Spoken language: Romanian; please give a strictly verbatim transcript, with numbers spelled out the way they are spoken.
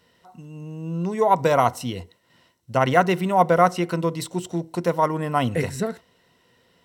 nu e o aberație, dar ea devine o aberație când o discuți cu câteva luni înainte. Exact.